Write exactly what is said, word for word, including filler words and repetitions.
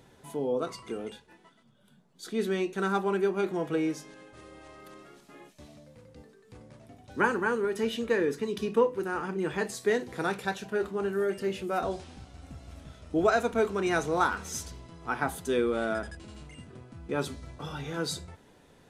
Four, that's good. Excuse me, can I have one of your Pokemon, please? Round and round the rotation goes. Can you keep up without having your head spin? Can I catch a Pokemon in a rotation battle? Well, whatever Pokemon he has last, I have to, uh... He has... Oh, he has...